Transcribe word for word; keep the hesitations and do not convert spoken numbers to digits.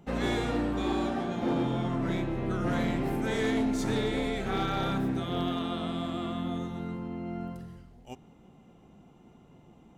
In the glory, great things he hath done.